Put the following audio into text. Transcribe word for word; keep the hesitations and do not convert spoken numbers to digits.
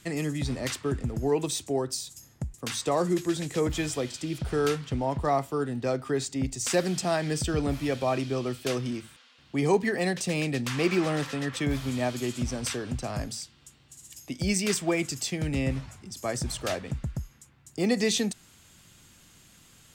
and interviews an expert in the world of sports, from star hoopers and coaches like Steve Kerr, Jamal Crawford, and Doug Christie, to seven-time Mister Olympia bodybuilder Phil Heath. We hope you're entertained and maybe learn a thing or two as we navigate these uncertain times. The easiest way to tune in is by subscribing. In addition to